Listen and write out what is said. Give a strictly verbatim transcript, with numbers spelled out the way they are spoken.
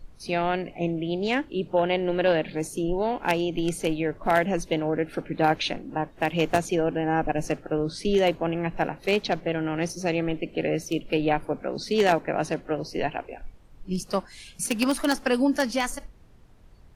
en línea y pone el número del recibo, ahí dice your card has been ordered for production, la tarjeta ha sido ordenada para ser producida y ponen hasta la fecha, pero no necesariamente quiere decir que ya fue producida o que va a ser producida rápidamente. Listo. Seguimos con las preguntas. Ya se